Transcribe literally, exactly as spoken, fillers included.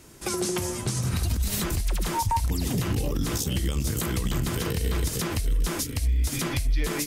Con los elegantes del oriente.